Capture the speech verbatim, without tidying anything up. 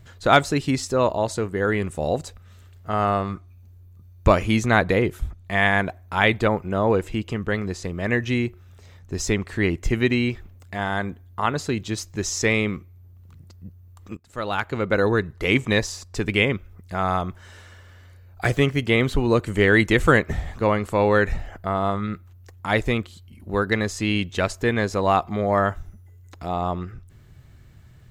So obviously he's still also very involved, um, but he's not Dave. And I don't know if he can bring the same energy, the same creativity, and honestly just the same, for lack of a better word, Dave-ness to the game. Um, I think the games will look very different going forward. Um, I think we're going to see Justin as a lot more... Um,